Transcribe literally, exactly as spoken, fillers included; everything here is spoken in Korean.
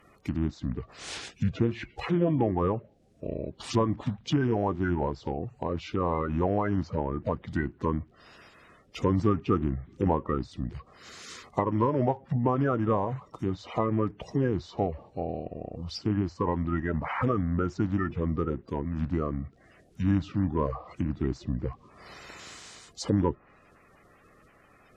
기대했습니다. 이천십팔 년도인가요? 어, 부산 국제영화제에 와서 아시아 영화인상을 받기도 했던 전설적인 음악가였습니다. 아름다운 음악뿐만이 아니라 그의 삶을 통해서 어, 세계 사람들에게 많은 메시지를 전달했던 위대한 예술가이기도 했습니다. 삼갑